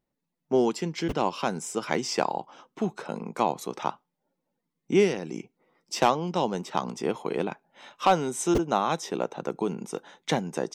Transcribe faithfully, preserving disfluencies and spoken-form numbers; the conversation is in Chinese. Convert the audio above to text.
母亲知道汉斯还小，不肯告诉他。夜里，强盗们抢劫回来，汉斯拿起了他的棍子，站在